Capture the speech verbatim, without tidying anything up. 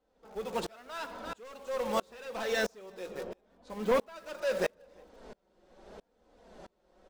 खुद कुछ करना, चोर चोर मौसेरे भाई ऐसे होते थे, समझौता करते थे।